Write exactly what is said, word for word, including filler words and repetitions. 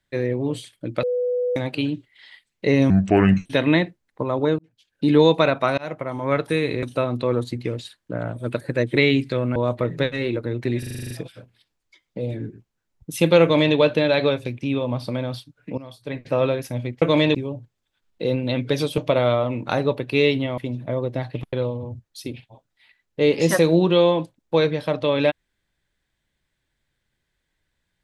de bus, el pasaje aquí, eh, por internet, por la web, y luego para pagar, para moverte, he optado en todos los sitios, la, la tarjeta de crédito, no Apple Pay, lo que utilices. Eh, siempre recomiendo igual tener algo de efectivo, más o menos unos treinta dólares en efectivo. Recomiendo en, en pesos para algo pequeño, en fin, algo que tengas que, pero sí. Eh, es seguro, puedes viajar todo el año.